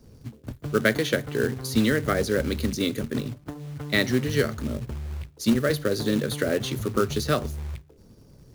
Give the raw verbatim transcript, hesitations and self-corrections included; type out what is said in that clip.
Rebecca Schechter, Senior Advisor at McKinsey and Company. Andrew DiGiacomo, Senior Vice President of Strategy for Burgess Health.